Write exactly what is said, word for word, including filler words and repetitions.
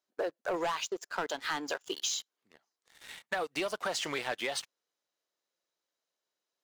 a, a rash that's occurred on hands or feet. Yeah. Now, the other question we had yesterday